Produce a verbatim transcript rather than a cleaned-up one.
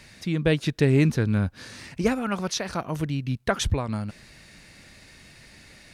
Die een beetje te hinten. Uh. Jij wou nog wat zeggen over die, die taxplannen.